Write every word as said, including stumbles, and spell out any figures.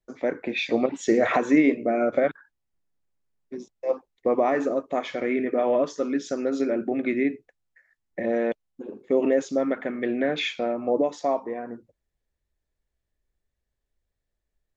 فركش رومانسي حزين بقى، فاهم؟ بالظبط، ببقى عايز اقطع شراييني بقى. هو اصلا لسه منزل البوم جديد، آه، في اغنيه اسمها ما كملناش، فالموضوع صعب يعني.